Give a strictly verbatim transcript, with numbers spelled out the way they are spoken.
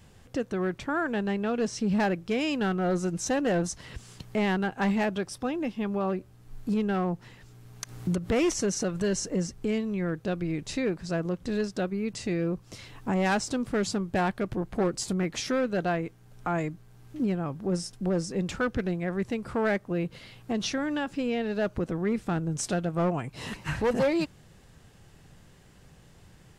at the return, and I noticed he had a gain on those incentives, and I had to explain to him, well, you know, the basis of this is in your W two, because I looked at his W two. I asked him for some backup reports to make sure that I, I, you know, was was interpreting everything correctly, and sure enough, he ended up with a refund instead of owing. Well, there you.